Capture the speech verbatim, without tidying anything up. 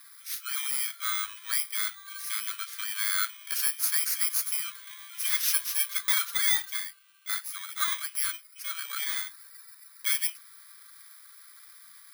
Really, um, right at concern number three there. Is it Space H Q? Yes, it's, it's a better player, okay. Excellent. Oh, again, certainly, yeah. Anything?